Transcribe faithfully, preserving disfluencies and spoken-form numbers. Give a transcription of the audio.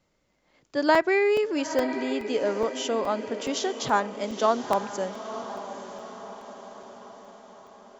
The library recently did a roadshow on Patricia Chan and John Thomson.